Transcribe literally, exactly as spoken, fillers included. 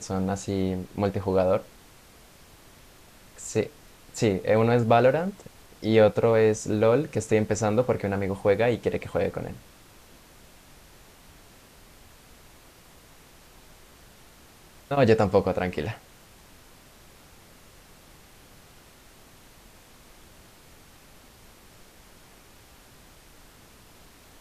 son así multijugador. Sí, sí, eh, uno es Valorant y otro es LOL, que estoy empezando porque un amigo juega y quiere que juegue con él. No, yo tampoco, tranquila.